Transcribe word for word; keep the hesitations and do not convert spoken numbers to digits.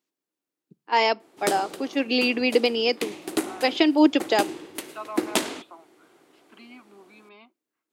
आया पड़ा, कुछ लीड वीड में नहीं है तू, क्वेश्चन पूछ चुपचाप। चलो मैं पूछता हूँ, स्त्री मूवी में